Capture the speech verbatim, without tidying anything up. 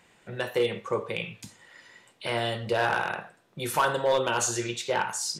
methane and propane. And uh, you find the molar masses of each gas.